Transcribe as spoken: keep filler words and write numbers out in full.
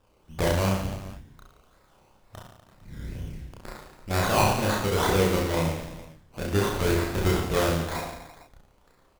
Now, often for the slave of me, and this place it was burned.